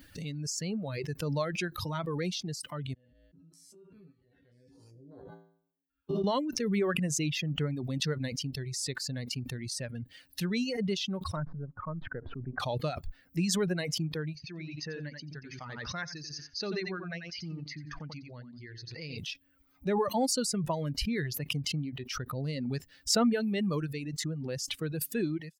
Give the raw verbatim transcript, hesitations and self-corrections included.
in the same way that the larger collaborationist argument. Along with the reorganization during the winter of nineteen thirty-six and nineteen thirty-seven, three additional classes of conscripts would be called up. These were the nineteen thirty-three to nineteen thirty-five classes, so they were nineteen to twenty-one years of age. There were also some volunteers that continued to trickle in, with some young men motivated to enlist for the food if